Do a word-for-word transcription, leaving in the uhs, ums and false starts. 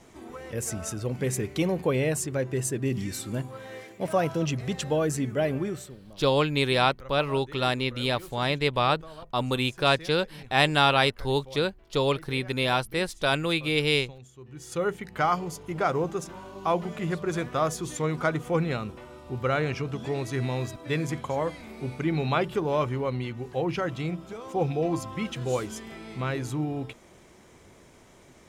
É assim, vocês vão perceber. Quem não conhece vai perceber isso, né? Vamos falar então de Beach Boys e Brian Wilson. चौल निर्यात पर रोक लाने दी अफवाहें दे बाद अमरीका च एन आर आई थोक च चौल खरीदने आस्ते स्टन होई गए हे. Sobre surf, carros e garotas, algo que representasse o sonho californiano. O Brian, junto com os irmãos Dennis e Cor, o primo Mike Love e o amigo Al Jardine, formou os Beach Boys. Mas o